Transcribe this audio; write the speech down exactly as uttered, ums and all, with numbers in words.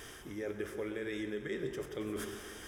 yerde follere ina ɓeyda coftal ndu